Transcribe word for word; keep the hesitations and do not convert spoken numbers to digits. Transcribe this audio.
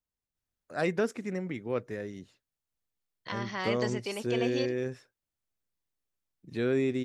Hay dos que tienen bigote ahí. Ajá, entonces tienes que elegir. Entonces, yo diría